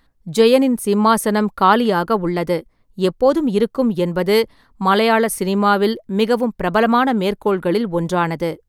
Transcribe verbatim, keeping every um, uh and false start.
ஜெயனின் சிம்மாசனம் காலியாக உள்ளது, எப்போதும் இருக்கும் என்பது மலையாள சினிமாவில் மிகவும் பிரபலமான மேற்கோள்களில் ஒன்றானது.